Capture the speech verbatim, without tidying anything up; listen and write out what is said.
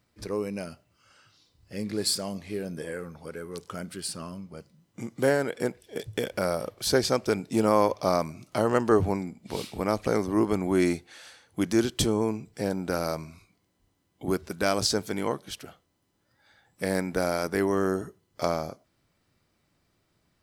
throw in a English song here and there and whatever country song, but man, and uh, say something. You know, um, I remember when when I was playing with Ruben, we we did a tune and um, with the Dallas Symphony Orchestra, and uh, they were uh,